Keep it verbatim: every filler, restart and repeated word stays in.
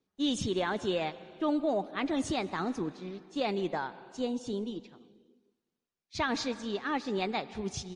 一起了解中共韩城县党组织建立的艰辛历程。上世纪二十年代初期，